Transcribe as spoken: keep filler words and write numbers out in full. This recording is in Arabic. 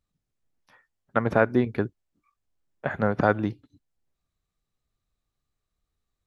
احنا متعادلين كده. احنا متعادلين.